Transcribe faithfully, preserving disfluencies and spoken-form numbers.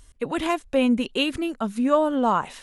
It would have been the evening of your life.